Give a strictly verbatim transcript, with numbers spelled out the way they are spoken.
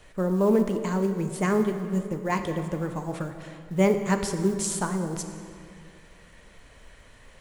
For a moment the alley resounded with the racket of the revolver, then absolute silence.